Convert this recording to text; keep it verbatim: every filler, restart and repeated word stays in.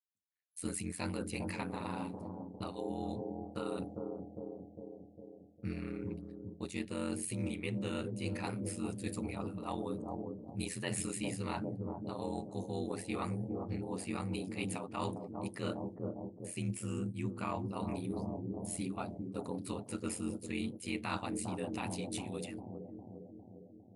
身心上的健康啊，然后呃嗯，我觉得心里面的健康是最重要的。然后我，你是在实习是吗？然后过后，我希望，嗯，我希望你可以找到一个薪资又高，然后你又喜欢的工作，这个是最皆大欢喜的大结局，我觉得。